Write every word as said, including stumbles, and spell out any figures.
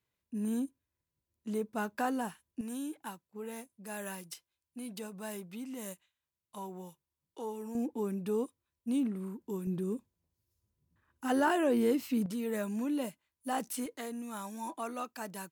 ní Lepakala ní Àkúrẹ́ Gáràjì níjọba ìbílẹ̀ Ọ̀wọ̀-Oòrùn Oǹdó nílùú Oǹdó. Aláròyé fìdí rẹ̀ múlẹ̀ láti ẹnu àwọn ọlọ́kadà